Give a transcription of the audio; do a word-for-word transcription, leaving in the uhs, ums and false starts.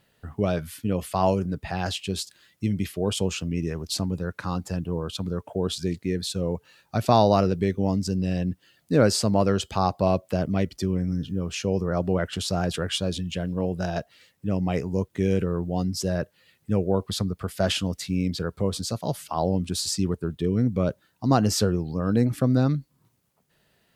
who I've, you know, followed in the past, just even before social media, with some of their content or some of their courses they give. So I follow a lot of the big ones. And then, you know, as some others pop up that might be doing, you know, shoulder elbow exercise or exercise in general that, you know, might look good, or ones that, you know, work with some of the professional teams that are posting stuff, I'll follow them just to see what they're doing, but I'm not necessarily learning from them.